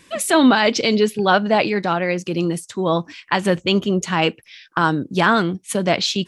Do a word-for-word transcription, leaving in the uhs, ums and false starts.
you so much, and just love that your daughter is getting this tool as a thinking type um, young, so that she